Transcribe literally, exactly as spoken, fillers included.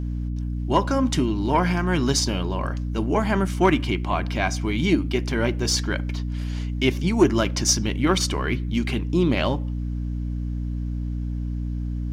Welcome to Lorehammer Listener Lore, the Warhammer forty K podcast where you get to write the script. If you would like to submit your story, you can email